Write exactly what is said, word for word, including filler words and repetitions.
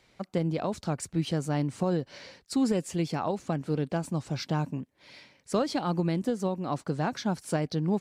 denn die Auftragsbücher seien voll. Zusätzlicher Aufwand würde das noch verstärken. Solche Argumente sorgen auf Gewerkschaftsseite nur